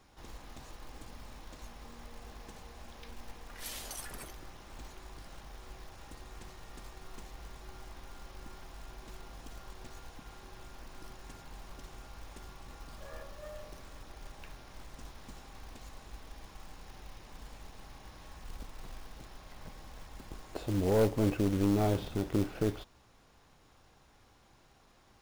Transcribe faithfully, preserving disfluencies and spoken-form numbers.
Some workbench would be nice, I can fix